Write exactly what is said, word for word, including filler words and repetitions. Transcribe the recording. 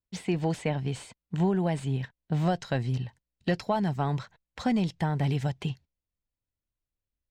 c'est vos services, vos loisirs, votre ville. Le trois novembre, prenez le temps d'aller voter.